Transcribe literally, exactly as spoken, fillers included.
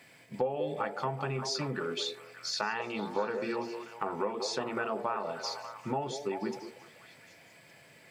Ball-accompanied singers sang in vaudeville and wrote sentimental ballads, mostly with